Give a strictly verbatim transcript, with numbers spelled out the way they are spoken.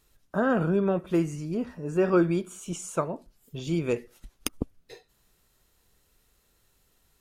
un rue Mon Plaisir, zéro huit, six cents, Givet